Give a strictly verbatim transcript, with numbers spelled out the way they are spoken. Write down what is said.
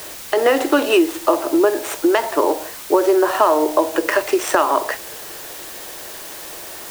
A notable use of Muntz metal was in the hull of the Cutty Sark.